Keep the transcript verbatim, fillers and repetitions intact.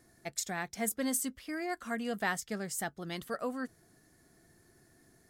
Extract has been a superior cardiovascular supplement for over